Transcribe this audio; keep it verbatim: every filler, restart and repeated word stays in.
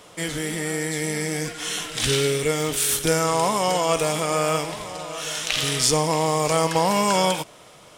جرفت عالم نزار ما